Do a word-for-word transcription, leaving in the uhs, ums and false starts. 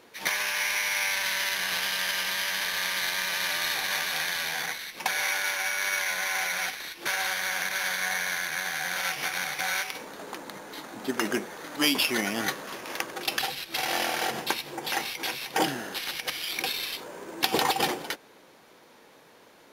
Give it a good reach here, Ian.